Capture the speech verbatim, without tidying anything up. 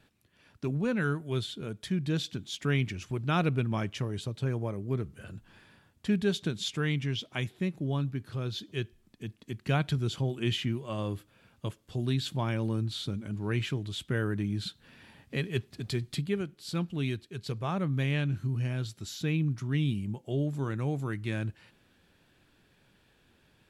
The winner was uh, Two Distant Strangers. Would not have been my choice. I'll tell you what it would have been. Two Distant Strangers, I think, won because it it, it got to this whole issue of of police violence and, and racial disparities. And it, to, to give it simply, it, it's about a man who has the same dream over and over again.